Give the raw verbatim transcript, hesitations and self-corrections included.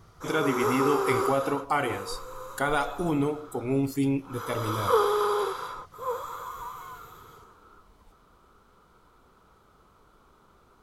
dividido en cuatro áreas, cada uno con un fin determinado.